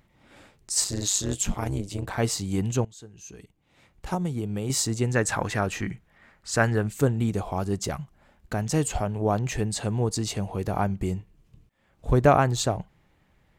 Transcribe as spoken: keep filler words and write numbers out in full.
此时船已经开始严重渗水，他们也没时间再吵下去。三人奋力地划着桨，赶在船完全沉没之前回到岸边。回到岸上，